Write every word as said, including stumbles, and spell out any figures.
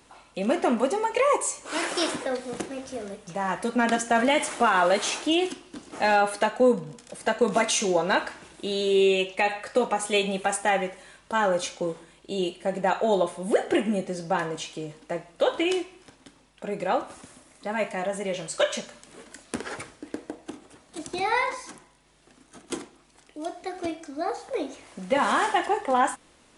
И мы там будем играть. Смотри, что нужно делать. Да, тут надо вставлять палочки э, в, такой, в такой бочонок. И как кто последний поставит палочку, и когда Олаф выпрыгнет из баночки, так тот и проиграл. Давай-ка разрежем скотчик. Yes. Вот такой классный. Да, такой классный.